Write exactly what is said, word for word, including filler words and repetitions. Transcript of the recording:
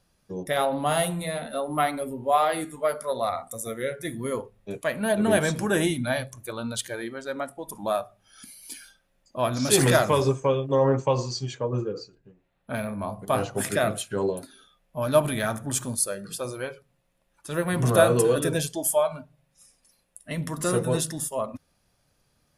Até a Alemanha, Alemanha, Dubai, Dubai para lá, estás a ver? Digo eu. É, Bem, não é, é não é bem por aí, não é? Porque lá nas Caraíbas é mais para o outro lado. Olha, mas Sim, Ricardo, mas faz, faz, normalmente fazes assim escalas dessas. É normal. É Pá, Ricardo, olha, obrigado pelos conselhos, estás a ver? Estás a ver como é importante atender o telefone? É importante atender o telefone.